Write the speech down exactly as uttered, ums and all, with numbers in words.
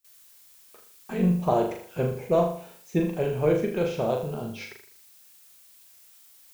Einparkrempler sind ein häufiger Schadenanstoß.